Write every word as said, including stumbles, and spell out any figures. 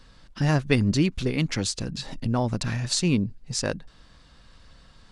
"I have been deeply interested in all that I have seen," he said.